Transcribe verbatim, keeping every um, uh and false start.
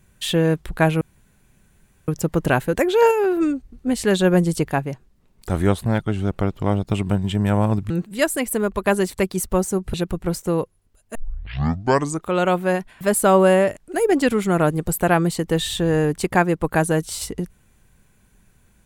pokażą, co potrafią. Także myślę, że będzie ciekawie. Ta wiosna jakoś w repertuarze też będzie miała odbicie? Wiosnę chcemy pokazać w taki sposób, że po prostu bardzo kolorowy, wesoły, no i będzie różnorodnie. Postaramy się też ciekawie pokazać